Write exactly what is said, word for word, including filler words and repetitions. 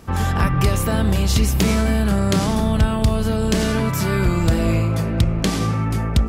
I guess that means she's feeling her own. I was a little too late.